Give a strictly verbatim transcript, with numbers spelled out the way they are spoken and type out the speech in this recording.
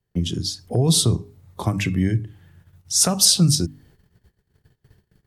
changes also contribute. Substances